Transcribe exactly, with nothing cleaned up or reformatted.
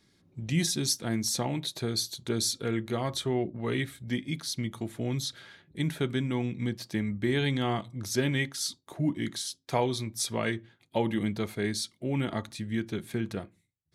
Dies ist ein Soundtest des Elgato Wave D X Mikrofons in Verbindung mit dem Behringer Xenix Q X tausendzwei Audiointerface ohne aktivierte Filter.